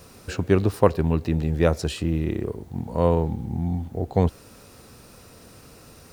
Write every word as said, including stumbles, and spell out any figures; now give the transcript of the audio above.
Și-au pierdut foarte mult timp din viață și uh, o